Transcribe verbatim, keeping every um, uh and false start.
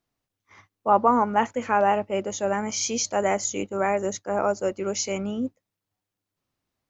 بابام وقتی خبر پیدا شدن شش تا دستشویی تو ورزشگاه آزادی رو شنید